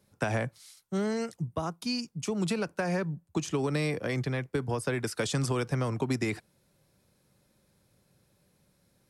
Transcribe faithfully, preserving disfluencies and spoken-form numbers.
है। बाकी जो मुझे लगता है, कुछ लोगों ने इंटरनेट पे बहुत सारे डिस्कशंस हो रहे थे, मैं उनको भी देख